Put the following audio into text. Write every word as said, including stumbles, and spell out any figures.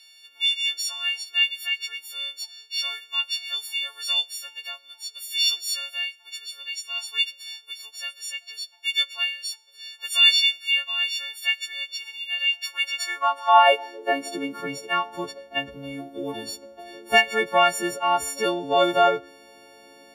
Medium-sized manufacturing firms showed much healthier results than the government's official survey, which was released last week, which looks at the sector's bigger players. The Caixin P M I showed factory activity at a twenty-two month high, thanks to increased output and new orders. Factory prices are still low, though,